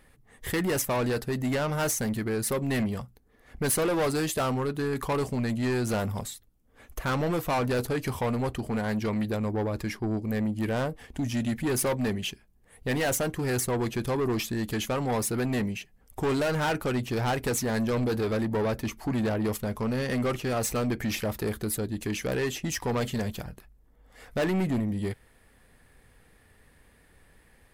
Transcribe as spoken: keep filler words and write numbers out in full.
خیلی از فعالیت‌های دیگه هم هستن که به حساب نمیاد. مثال واضحش در مورد کار خونگی زن هاست. تمام فعالیت‌هایی که خانم‌ها تو خونه انجام میدن و بابتش حقوق نمیگیرن تو جی دی پی حساب نمیشه. یعنی اصلا تو حساب و کتاب رشد کشور محاسبه نمیشه. کلا هر کاری که هر کسی انجام بده ولی بابتش پولی دریافت نکنه انگار که اصلا به پیشرفت اقتصادی کشورش هیچ کمکی نکرده. ولی میدونیم دیگه